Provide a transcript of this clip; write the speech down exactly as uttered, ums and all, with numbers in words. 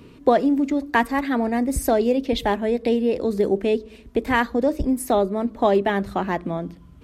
با این وجود قطر همانند سایر کشورهای غیر عضو اوپک به تعهدات این سازمان پایبند خواهد ماند.